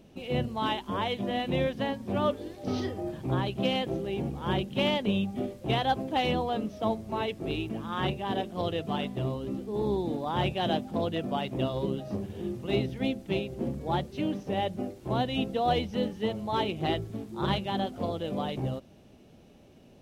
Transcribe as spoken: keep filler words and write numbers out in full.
In my eyes and ears and throat, I can't sleep, I can't eat. Get a pail and soak my feet. I got a cold in my nose. Ooh, I got a cold in my nose. Please repeat what you said. Funny noises in my head. I got a cold in my nose.